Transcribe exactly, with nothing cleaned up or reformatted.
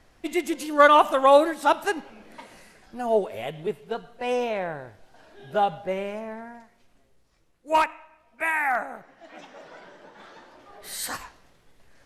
Did, did you run off the road or something? No, Ed, with the bear. The bear? What bear?